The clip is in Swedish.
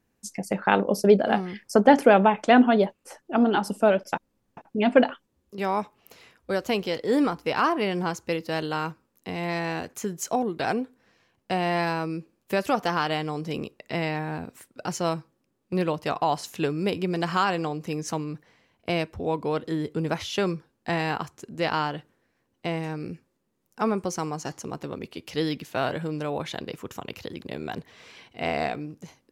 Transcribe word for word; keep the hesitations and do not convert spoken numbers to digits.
granska sig själv och så vidare. Mm. Så det tror jag verkligen har gett ja, men alltså förutsättningar för det. Ja, och jag tänker i och med att vi är i den här spirituella eh, tidsåldern, eh, för jag tror att det här är någonting, eh, alltså nu låter jag asflummig, men det här är någonting som eh, pågår i universum. Eh, att det är eh, ja, men på samma sätt som att det var mycket krig för hundra år sedan. Det är fortfarande krig nu, men eh,